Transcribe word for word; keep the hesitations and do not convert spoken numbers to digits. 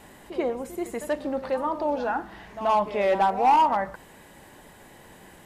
Puis aussi, c'est ça qui nous présente aux gens. Donc, euh, d'avoir un